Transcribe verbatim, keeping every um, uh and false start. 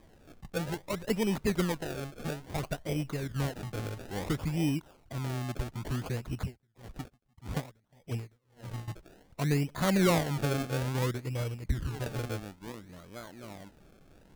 Everyone who's bigger than McDonald has the ego of Martin Bennett. So for you, I mean, we're talking two seconds, we're talking hard. I mean, how many arms are there on the road at the moment if you can get them?